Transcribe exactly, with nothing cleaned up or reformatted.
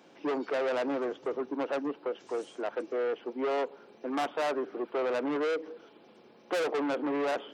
que hay a la nieve estos últimos años, pues pues la gente subió en masa, disfrutó de la nieve, pero con unas medidas